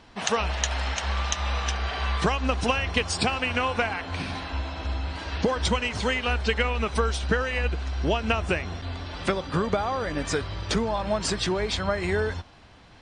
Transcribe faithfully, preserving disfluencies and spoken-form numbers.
In front. From the flank, it's Tommy Novak. four twenty-three left to go in the first period. one nothing. Philip Grubauer, and it's a two-on-one situation right here.